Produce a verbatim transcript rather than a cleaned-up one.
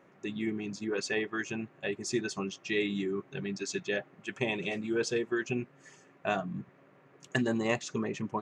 The U means U S A version. Uh, you can see this one's J U. That means it's a J Japan and U S A version. Um, and then the exclamation point